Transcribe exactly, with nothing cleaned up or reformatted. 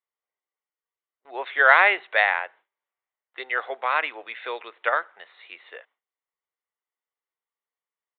Well, if your eye is bad, then your whole body will be filled with darkness, he said.